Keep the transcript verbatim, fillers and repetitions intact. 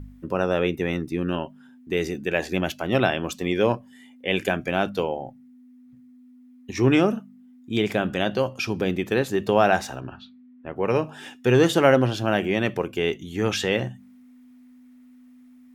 temporada veinte veintiuno de, de la esgrima española. Hemos tenido el campeonato junior y el campeonato sub veintitrés de todas las armas, ¿de acuerdo? Pero de eso lo haremos la semana que viene porque yo sé